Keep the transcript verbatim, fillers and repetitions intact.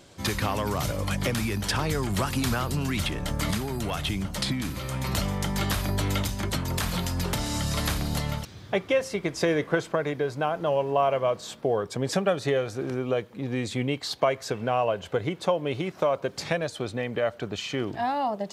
To Colorado and the entire Rocky Mountain region, you're watching two. I guess you could say that Chris Prunty does not know a lot about sports. I mean, sometimes he has like these unique spikes of knowledge, but he told me he thought that tennis was named after the shoe. Oh, the